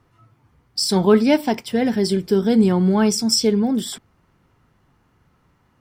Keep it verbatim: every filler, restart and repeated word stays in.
Son relief actuel résulterait néanmoins essentiellement du souterrain.